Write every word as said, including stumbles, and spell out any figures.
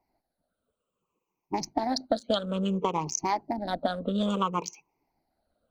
Estava especialment interessat en la teoria de la versió.